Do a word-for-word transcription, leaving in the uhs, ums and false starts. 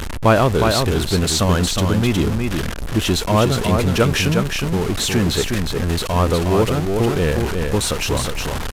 by others, by others has been assigned to the medium, medium which is either in conjunction or extrinsic, and is either water or air or such like.